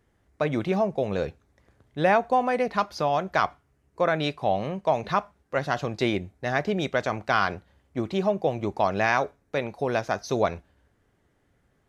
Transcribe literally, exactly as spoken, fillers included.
ไปอยู่ที่ฮ่องกงเลยแล้วก็ไม่ได้ทับซ้อนกับกรณีของกองทัพประชาชนจีนนะฮะที่มีประจำการอยู่ที่ฮ่องกงอยู่ก่อนแล้วเป็นคนละสัดส่วน